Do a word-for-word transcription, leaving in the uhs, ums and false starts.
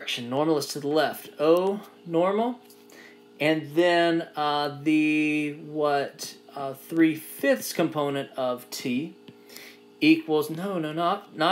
direction. Normal is to the left. O, normal. And then uh, the, what, uh, three-fifths component of t equals, no, no, not, not